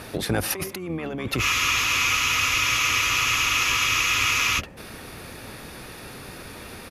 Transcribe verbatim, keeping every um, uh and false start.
It's in a fifteen millimeter sh